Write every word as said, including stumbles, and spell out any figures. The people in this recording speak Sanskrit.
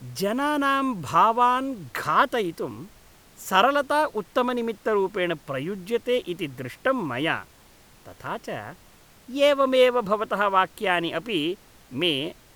जनानां भावान् घातयितुं सरलता उत्तमनिमित्तरूपेण प्रयुज्यते इति दृष्टं मया, तथा च एवमेव भवतः वाक्यानि अपि मे